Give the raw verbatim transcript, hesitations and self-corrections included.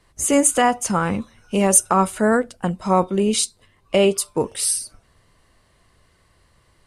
Since that time, he has authored and published eight books.